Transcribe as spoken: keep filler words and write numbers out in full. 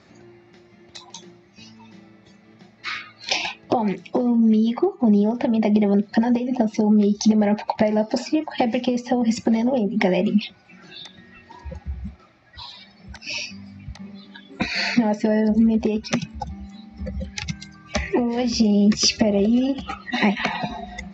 Bom, o Migo, o Neil, também tá gravando pro canal dele, então se eu meio que demorar um pouco pra ir lá pro circo, é porque eles estão respondendo ele, galerinha. Nossa, eu vou meter aqui. Ô, gente, peraí. Ai.